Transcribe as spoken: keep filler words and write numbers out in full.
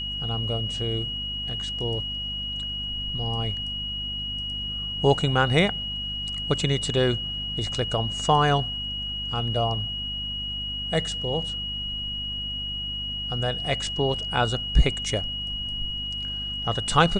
and I'm going to export my walking man here. What you need to do is click on File and on Export, and then export as a picture. Now the type of